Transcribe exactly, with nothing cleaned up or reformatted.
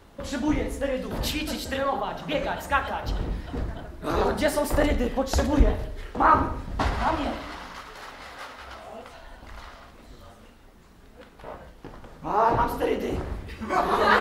Potrzebuję sterydów, ćwiczyć, trenować, biegać, skakać. O, gdzie są sterydy? Potrzebuję. Mam! Mam je! A, mam sterydy!